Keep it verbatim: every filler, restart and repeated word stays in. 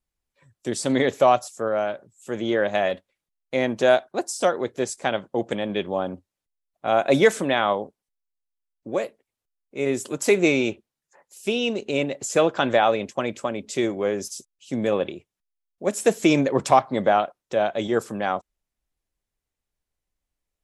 through some of your thoughts for uh, for the year ahead. And uh, let's start with this kind of open-ended one. Uh, a year from now, what is, let's say the theme in Silicon Valley in twenty twenty-two was humility. What's the theme that we're talking about uh, a year from now?